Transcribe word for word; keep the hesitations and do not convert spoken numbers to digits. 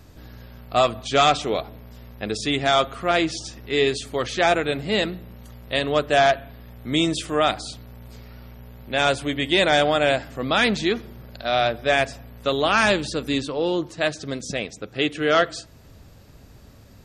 of Joshua, and to see how Christ is foreshadowed in him and what that means for us. Now, as we begin, I want to remind you uh, that the lives of these Old Testament saints, the patriarchs,